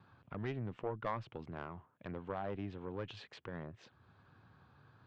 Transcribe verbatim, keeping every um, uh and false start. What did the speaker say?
I'm reading the four Gospels now, and the varieties of religious experience.